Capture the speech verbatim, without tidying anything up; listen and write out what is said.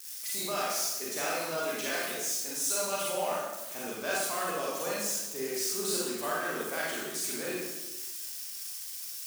T-Bucks, Italian leather jackets, and so much more. And the best part about Quince, they exclusively partner with factories committed